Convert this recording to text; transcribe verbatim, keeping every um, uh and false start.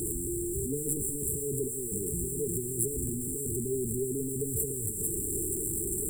لازم نتفرد العربي نعرف جنازات بالمطار تبين دولي مدن ثلاثة